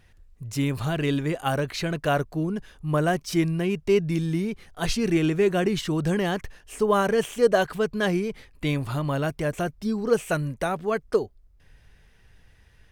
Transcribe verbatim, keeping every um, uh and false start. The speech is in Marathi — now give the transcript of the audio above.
जेव्हा रेल्वे आरक्षण कारकून मला चेन्नई ते दिल्ली अशी रेल्वेगाडी शोधण्यात स्वारस्य दाखवत नाही तेव्हा मला त्याचा तीव्र संताप वाटतो.